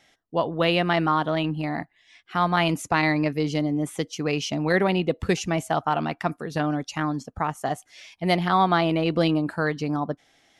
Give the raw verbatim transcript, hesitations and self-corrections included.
What way am I modeling here? How am I inspiring a vision in this situation? Where do I need to push myself out of my comfort zone or challenge the process? And then how am I enabling, encouraging all the